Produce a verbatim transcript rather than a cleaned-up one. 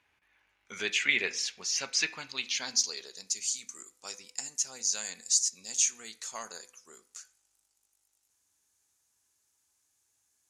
The treatise was subsequently translated into Hebrew by the anti-Zionist Neturei Karta group.